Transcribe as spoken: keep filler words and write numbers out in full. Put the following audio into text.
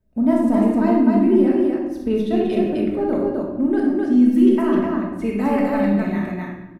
ᱚᱱᱟ ᱥᱟᱭ-ᱯᱷᱟᱭ ᱢᱩᱵᱷᱤ ᱨᱮᱭᱟᱜ special effect ᱠᱚᱫᱚ ᱱᱩᱱᱟᱹᱜ ᱪᱤᱡᱤ ᱟᱨ ᱥᱮᱫᱟᱭ ᱛᱟᱦᱮᱸ ᱠᱟᱱᱟ᱾